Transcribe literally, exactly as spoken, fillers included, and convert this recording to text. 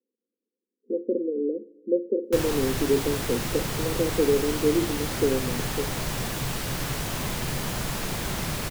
La formella mostra tre momenti del concetto narrato dall'evangelismo maschio.